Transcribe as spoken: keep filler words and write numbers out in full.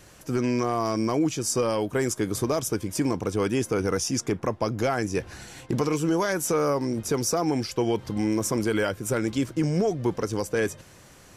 научится украинское государство эффективно противодействовать российской пропаганде. И подразумевается тем самым, что вот на самом деле официальный Киев и мог бы противостоять